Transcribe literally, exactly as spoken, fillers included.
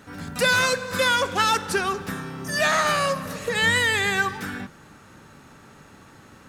Don't know how to love him.